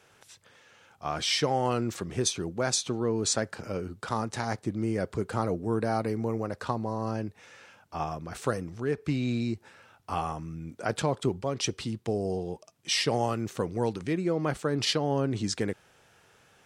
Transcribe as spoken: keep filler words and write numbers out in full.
Uh, Sean from History of Westeros, I, uh, contacted me. I put kind of word out, anyone want to come on. Uh, my friend Rippy. Um, I talked to a bunch of people. Sean from World of Video, my friend Sean, he's going to